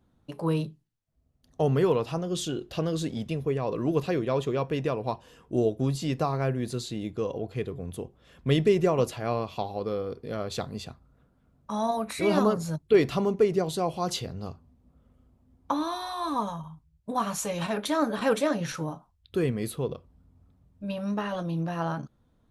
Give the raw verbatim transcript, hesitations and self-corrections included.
规。哦，没有了，他那个是他那个是一定会要的。如果他有要求要背调的话，我估计大概率这是一个 OK 的工作。没背调了才要好好的呃想一想，哦，这因为他们样子。对他们背调是要花钱的。哦，哇塞，还有这样还有这样一说，对，没错的。明白了明白了。